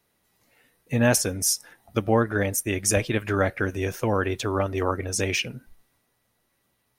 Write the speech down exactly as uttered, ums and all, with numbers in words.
In essence, the board grants the executive director the authority to run the organization.